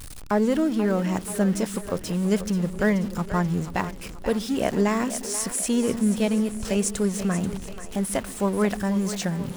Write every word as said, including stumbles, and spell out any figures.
Our little hero had some difficulty in lifting the burden upon his back, but he at last succeeded in getting it placed to his mind and set forward on his journey.